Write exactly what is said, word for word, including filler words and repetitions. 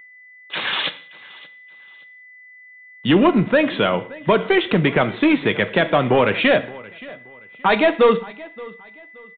You wouldn't think so, but fish can become seasick if kept on board a ship. I guess those...